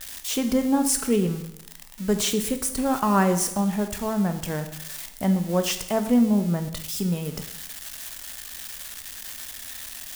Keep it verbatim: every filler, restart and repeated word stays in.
She did not scream, but she fixed her eyes on her tormentor and watched every movement he made.